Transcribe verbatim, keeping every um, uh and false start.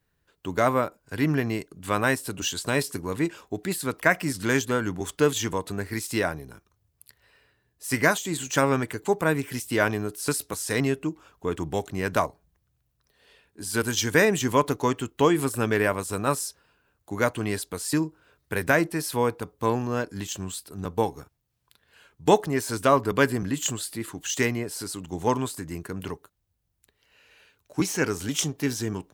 Тогава Римляни дванадесета до шестнадесета глави описват как изглежда любовта в живота на християнина. Сега ще изучаваме какво прави християнинът със спасението, което Бог ни е дал. За да живеем живота, който Той възнамерява за нас, когато ни е спасил, предайте своята пълна личност на Бога. Бог ни е създал да бъдем личности в общение с отговорност един към друг. Кои са различните взаимоотношения